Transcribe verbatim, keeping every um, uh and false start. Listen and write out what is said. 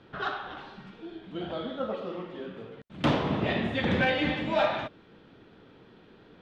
Вы там видно, что руки это? Я не всегда не понял.